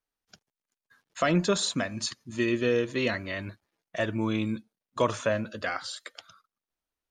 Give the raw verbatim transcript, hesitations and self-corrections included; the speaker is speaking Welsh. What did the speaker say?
Faint o sment fydd ei angen er mwyn gorffen y dasg?